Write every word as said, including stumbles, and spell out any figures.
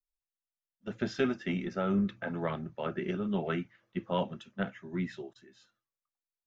The facility is owned and run by the Illinois Department of Natural Resources.